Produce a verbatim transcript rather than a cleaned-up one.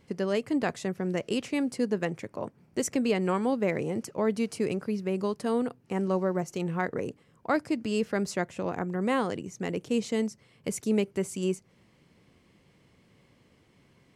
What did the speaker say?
to delay conduction from the atrium to the ventricle. This can be a normal variant or due to increased vagal tone and lower resting heart rate, or it could be from structural abnormalities, medications, ischemic disease,